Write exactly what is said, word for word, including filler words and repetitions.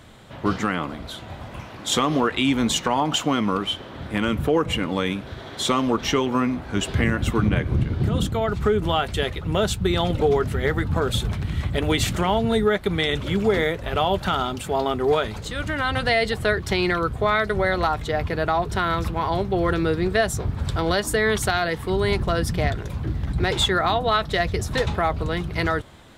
were drownings. Some were even strong swimmers, and unfortunately, some were children whose parents were negligent. Coast Guard approved life jacket must be on board for every person, and we strongly recommend you wear it at all times while underway. Children under the age of thirteen are required to wear a life jacket at all times while on board a moving vessel, unless they're inside a fully enclosed cabin. Make sure all life jackets fit properly and are